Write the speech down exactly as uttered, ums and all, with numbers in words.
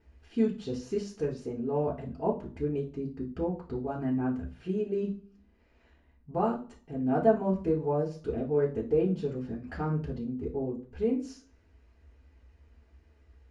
future sisters-in-law an opportunity to talk to one another freely, but another motive was to avoid the danger of encountering the old prince,